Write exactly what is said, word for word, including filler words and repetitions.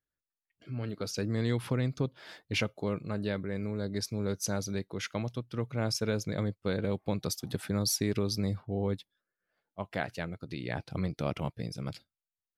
mondjuk azt egy millió forintot, és akkor nagyjából én nulla egész nulla öt százalékos kamatot tudok rászerezni, ami például pont azt tudja finanszírozni, hogy a kártyámnak a díját, amint tartom a pénzemet.